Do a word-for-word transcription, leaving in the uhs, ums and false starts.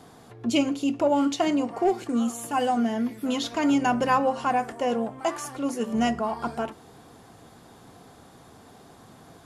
Dzięki połączeniu kuchni z salonem mieszkanie nabrało charakteru ekskluzywnego apartamentu.